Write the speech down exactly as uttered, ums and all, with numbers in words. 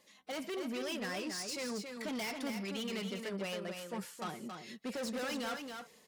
And it's been, and it's really, been really nice, nice to connect, connect with reading in a different way, like, way, for, like, fun. fun. Because, because growing, growing up,